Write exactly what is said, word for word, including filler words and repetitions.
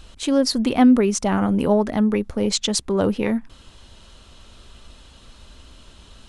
She lives with the Embrys down on the old Embry place just below here.